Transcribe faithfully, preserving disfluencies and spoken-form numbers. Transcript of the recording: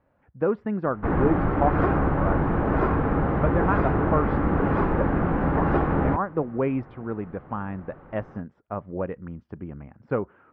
Those things are good to talk about for us, but they're not the first things that we need to talk about. They aren't the ways to really define the essence of what it means to be a man. So